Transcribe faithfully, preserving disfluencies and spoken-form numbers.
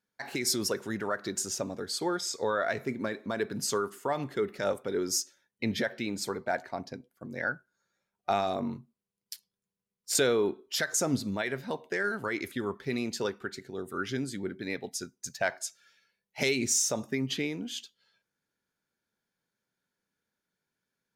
that case, it was like redirected to some other source, or I think it might, might have been served from CodeCov, but it was injecting sort of bad content from there. Um, so checksums might have helped there, right? If you were pinning to like particular versions, you would have been able to detect, hey, something changed.